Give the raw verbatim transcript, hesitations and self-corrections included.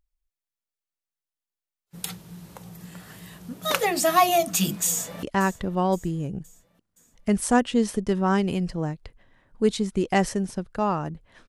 Mother's Eye Antiques. The act of all being. And such is the divine intellect, which is the essence of God,